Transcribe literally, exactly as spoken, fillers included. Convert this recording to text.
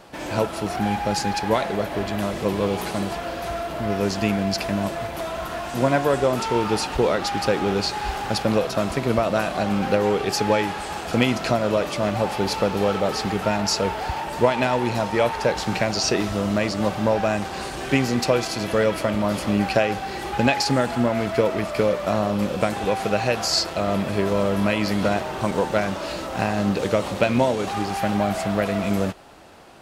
Helpful for me personally to write the record, you know, I got a lot of kind of, you know, those demons came out. Whenever I go on tour, the support acts we take with us, I spend a lot of time thinking about that, and they're all, it's a way for me to kind of like try and hopefully spread the word about some good bands. So right now we have the Architects from Kansas City, who are an amazing rock and roll band. Beans and Toast is a very old friend of mine from the U K. The next American one we've got, we've got um, a band called Off With The Heads, um, who are an amazing band, punk rock band, and a guy called Ben Marwood, who's a friend of mine from Reading, England.